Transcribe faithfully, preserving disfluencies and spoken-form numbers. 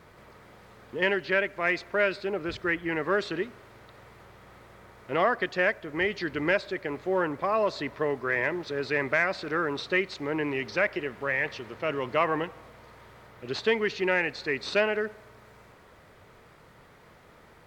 an energetic vice president of this great university, an architect of major domestic and foreign policy programs as ambassador and statesman in the executive branch of the federal government, a distinguished United States Senator,